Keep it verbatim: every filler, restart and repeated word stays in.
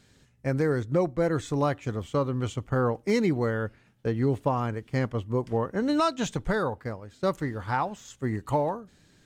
And there is no better selection of Southern Miss apparel anywhere that you'll find at Campus Bookmart. And not just apparel, Kelly, stuff for your house, for your car.